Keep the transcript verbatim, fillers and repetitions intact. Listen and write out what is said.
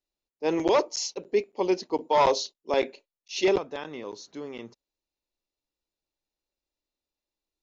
Then what's a big political boss like Sheila Daniels doing in